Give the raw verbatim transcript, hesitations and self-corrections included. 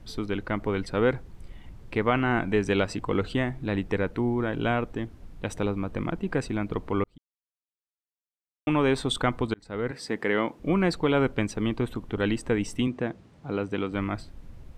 estos del campo del saber, que van a, desde la psicología, la literatura, el arte, hasta las matemáticas y la antropología. En uno de esos campos del saber se creó una escuela de pensamiento estructuralista distinta a las de los demás.